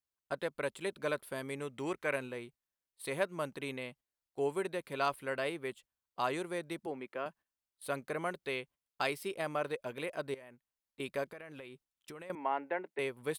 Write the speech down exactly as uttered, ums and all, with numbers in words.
ਅਤੇ ਪ੍ਰਚਲਿਤ ਗ਼ਲਤਫ਼ਹਿਮੀ ਨੂੰ ਦੂਰ ਕਰਨ ਲਈ ਸਿਹਤ ਮੰਤਰੀ ਨੇ ਕੋਵਿਡ ਦੇ ਖ਼ਿਲਾਫ਼ ਲੜਾਈ ਵਿੱਚ ਆਯੁਰਵੇਦ ਦੀ ਭੂਮਿਕਾ, ਸੰਕ੍ਰਮਣ ਤੇ ਆਈਸੀਐੱਮਆਰ ਦੇ ਅਗਲੇ ਅਧਿਐਨ, ਟੀਕਾਕਰਨ ਲਈ ਚੁਣੇ ਮਾਨਦੰਡ ਤੇ ਵਿਸਤ